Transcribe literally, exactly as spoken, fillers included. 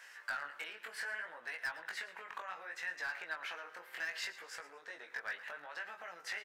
কারণ এই প্রসেসরের মধ্যে এমন কিছু ইনক্লুড করা হয়েছে যা কিনা আমরা সাধারণত ফ্ল্যাগশিপ প্রসেসরগুলোতেই দেখতে পাই। তবে মজার ব্যাপার হচ্ছে